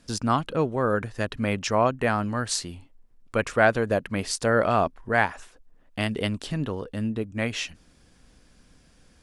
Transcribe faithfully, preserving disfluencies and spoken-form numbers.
is not a word that may draw down mercy, but rather that may stir up wrath and enkindle indignation.